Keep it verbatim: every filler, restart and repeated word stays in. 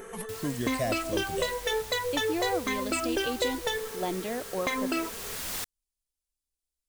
Improve your cash flow today. If you're a real estate agent, lender, or